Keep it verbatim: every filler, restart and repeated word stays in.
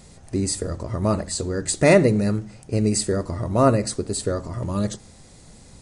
these spherical harmonics. So we're expanding them in these spherical harmonics with the spherical harmonics